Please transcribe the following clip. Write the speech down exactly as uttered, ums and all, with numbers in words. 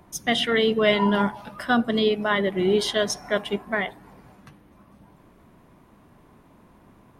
especially when accompanied by the delicious Roti bread.